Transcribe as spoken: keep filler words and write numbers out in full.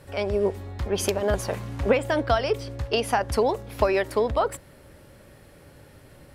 and you receive an answer. Greystone College is a tool for your toolbox.